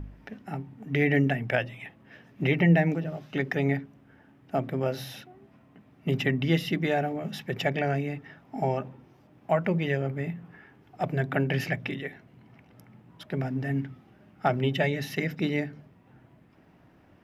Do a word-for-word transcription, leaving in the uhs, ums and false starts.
फिर आप date and time पे आ जाइए। डेट एंड टाइम को जब आप क्लिक करेंगे तो आपके पास नीचे डी एस सी भी आ रहा होगा, उस पर चेक लगाइए और ऑटो की जगह पे अपना कंट्री सेलेक्ट कीजिए। उसके बाद देन आप नीचे आइए, सेव कीजिए